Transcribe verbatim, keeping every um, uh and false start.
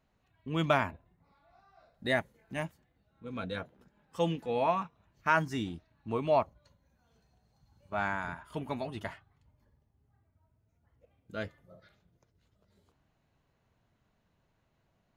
Nguyên bản đẹp nhá, nguyên bản đẹp, không có han gì, mối mọt và không cong võng gì cả. Đây.